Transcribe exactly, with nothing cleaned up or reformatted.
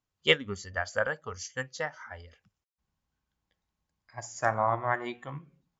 Kelgusi darslarda ko'rishguncha xayr. Assalomu alaykum.